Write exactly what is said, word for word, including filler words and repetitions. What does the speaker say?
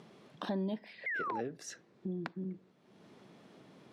It lives. Mm-hmm.